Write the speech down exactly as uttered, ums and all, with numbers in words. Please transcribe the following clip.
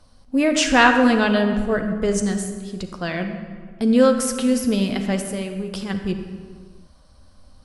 "We are traveling on an important business," he declared, "and you'll excuse me if I say we can't be